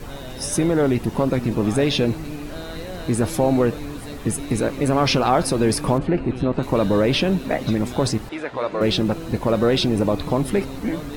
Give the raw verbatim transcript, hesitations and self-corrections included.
similarly to contact improvisation, is a form where is, is, a, is a martial art, so there is conflict. It's not a collaboration. Right. I mean, of course it is a collaboration, but the collaboration is about conflict. Mm-hmm.